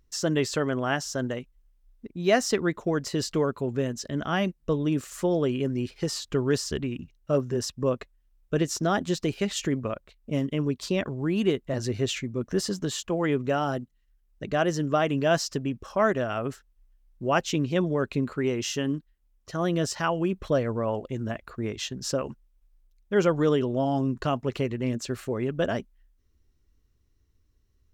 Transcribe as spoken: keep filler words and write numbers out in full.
Sunday sermon last Sunday, yes, it records historical events, and I believe fully in the historicity of this book, but it's not just a history book, and, and we can't read it as a history book. This is the story of God that God is inviting us to be part of, watching him work in creation, telling us how we play a role in that creation. So there's a really long, complicated answer for you, but I